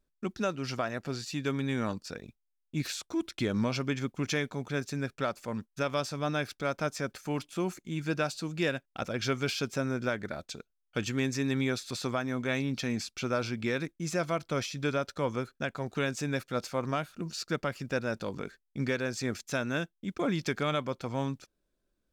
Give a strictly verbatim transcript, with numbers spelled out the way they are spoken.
lub nadużywania pozycji dominującej. Ich skutkiem może być wykluczenie konkurencyjnych platform, zaawansowana eksploatacja twórców i wydawców gier, a także wyższe ceny dla graczy. Chodzi między innymi o stosowanie ograniczeń w sprzedaży gier i zawartości dodatkowych na konkurencyjnych platformach lub sklepach internetowych, ingerencję w ceny i politykę rabatową